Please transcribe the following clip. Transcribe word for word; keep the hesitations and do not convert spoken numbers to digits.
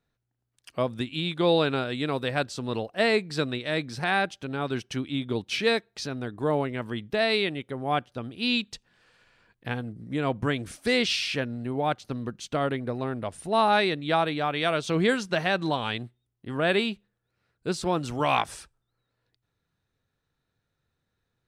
of the eagle, and, uh, you know, they had some little eggs, and the eggs hatched, and now there's two eagle chicks, and they're growing every day, and you can watch them eat, and, you know, bring fish, and you watch them starting to learn to fly, and yada, yada, yada. So here's the headline. You ready? This one's rough.